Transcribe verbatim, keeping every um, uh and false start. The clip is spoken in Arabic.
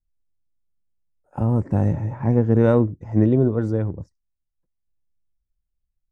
اه، ده حاجة غريبة أوي، احنا ليه ما نبقاش زيهم أصلا؟